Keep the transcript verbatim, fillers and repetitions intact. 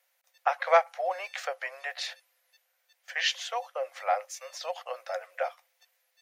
Aquaponik verbindet Fischzucht und Pflanzenzucht unter einem Dach.